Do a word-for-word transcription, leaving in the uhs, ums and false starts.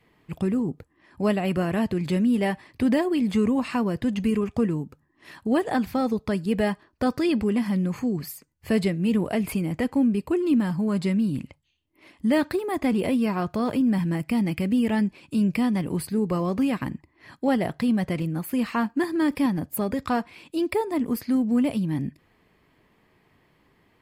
القلوب، والعبارات الجميلة تداوي الجروح وتجبر القلوب، والألفاظ الطيبة تطيب لها النفوس، فجملوا ألسنتكم بكل ما هو جميل. لا قيمة لأي عطاء مهما كان كبيرا إن كان الأسلوب وضيعا، ولا قيمة للنصيحة مهما كانت صادقة إن كان الأسلوب لئيما.